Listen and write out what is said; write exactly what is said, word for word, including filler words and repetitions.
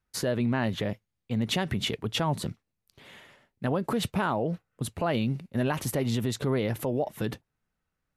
serving manager in the Championship with Charlton. Now, when Chris Powell was playing in the latter stages of his career for Watford,